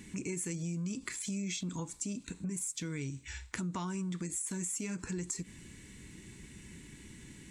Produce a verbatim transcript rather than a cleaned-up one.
is a unique fusion of deep mystery combined with socio-political